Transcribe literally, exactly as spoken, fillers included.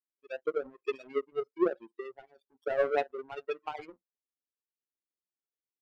Recordemos que la vida es divertida. Si ustedes han escuchado hablar del mal del mayo,